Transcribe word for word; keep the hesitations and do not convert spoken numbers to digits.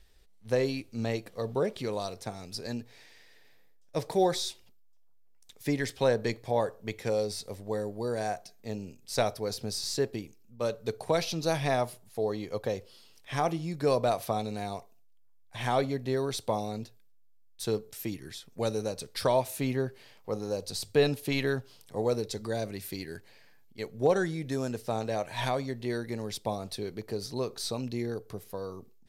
they make or break you a lot of times. And, of course, feeders play a big part because of where we're at in Southwest Mississippi. But the questions I have for you, okay, how do you go about finding out how your deer respond to feeders, whether that's a trough feeder, whether that's a spin feeder, or whether it's a gravity feeder? You know, what are you doing to find out how your deer are going to respond to it? Because, look, some deer prefer